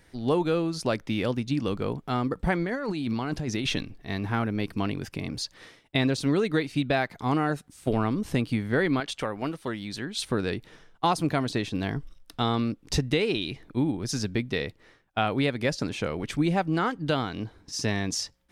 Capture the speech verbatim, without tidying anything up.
logos like the L D G logo, um, but primarily monetization and how to make money with games. And there's some really great feedback on our forum. Thank you very much to our wonderful users for the awesome conversation there. Um, today, ooh, this is a big day. Uh, we have a guest on the show, which we have not done since